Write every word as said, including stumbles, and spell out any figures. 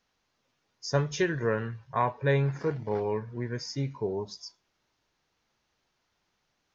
Some children are playing football with a seacoast.